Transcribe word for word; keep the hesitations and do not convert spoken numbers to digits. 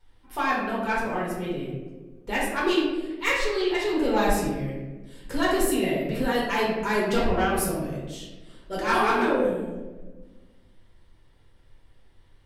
five no gospel artists made it. That's, I mean, actually, I should look at last year. Because I could see that. Because I, I, I jump around so much. Like, I, I'm not...